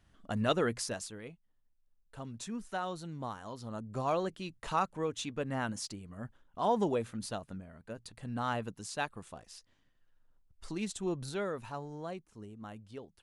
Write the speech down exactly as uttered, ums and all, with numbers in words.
Another accessory. Come two thousand miles on a garlicky, cockroachy banana steamer all the way from South America to connive at the sacrifice. Pleased to observe how lightly my guilt